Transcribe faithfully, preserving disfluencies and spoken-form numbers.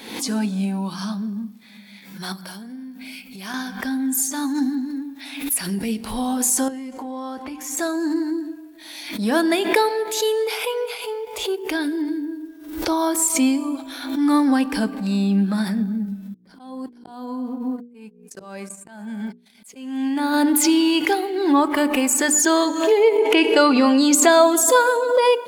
再搖撼，矛盾也更深。曾被破碎過的心，若你今天輕輕貼近，多少安慰及疑問，偷偷的再生。情難自禁，我卻其實屬於極度容易受傷的